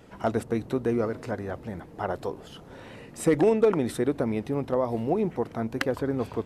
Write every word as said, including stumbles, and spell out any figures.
Al respecto debe haber claridad plena para todos. Segundo, el Ministerio también tiene un trabajo muy importante que hacer en los protocolos